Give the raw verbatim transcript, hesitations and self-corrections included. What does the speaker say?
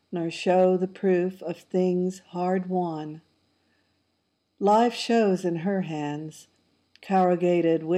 nor show the proof of things hard won. Life shows in her hands, corrugated